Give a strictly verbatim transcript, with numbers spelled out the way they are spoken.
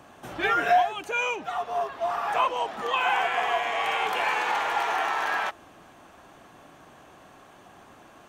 Here it is! Oh, two! Double play! Double play!